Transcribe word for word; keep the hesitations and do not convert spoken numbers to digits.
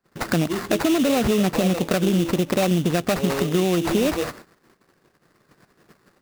О чем и доложил начальник управления территориальной безопасности ГО ИТС